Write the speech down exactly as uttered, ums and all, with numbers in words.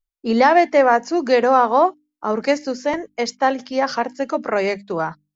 Hilabete batzuk geroago aurkeztu zen estalkia jartzeko proiektua.